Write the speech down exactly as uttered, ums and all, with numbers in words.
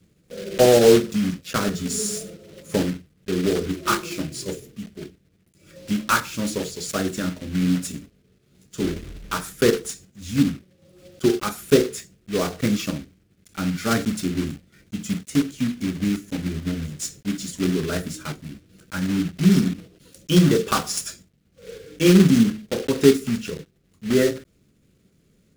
all the charges from the world, the actions of people, the actions of society and community to affect you, to affect your attention and drag it away. It will take you away from your moment, which is where your life is happening. And you will be in the past, in the purported future, where